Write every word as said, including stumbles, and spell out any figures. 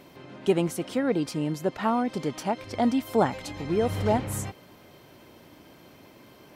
giving security teams the power to detect and deflect real threats